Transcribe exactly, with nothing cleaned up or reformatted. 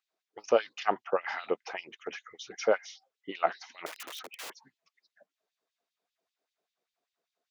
Although Campra had obtained critical success, he lacked financial security.